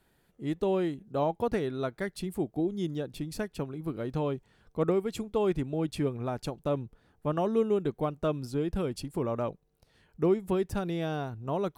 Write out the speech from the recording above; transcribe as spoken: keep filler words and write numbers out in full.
Ý tôi, đó có thể là cách chính phủ cũ nhìn nhận chính sách trong lĩnh vực ấy thôi. Còn đối với chúng tôi thì môi trường là trọng tâm, và nó luôn luôn được quan tâm dưới thời chính phủ lao động. Đối với Tania, nó là